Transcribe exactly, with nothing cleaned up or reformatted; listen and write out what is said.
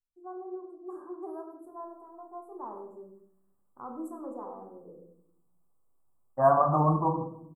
मैंने मुझसे वाला कहना कैसे मैरिज हुई? अभी समझ आया मेरे। यार मतलब उनको